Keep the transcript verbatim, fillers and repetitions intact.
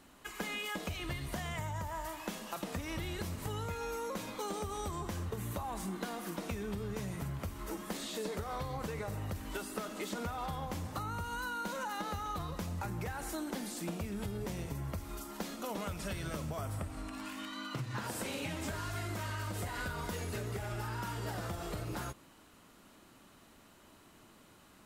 Just thought you should know. Oh, I got some news for you, yeah. Go run and tell your little boyfriend. I see you driving round town with the girl I love.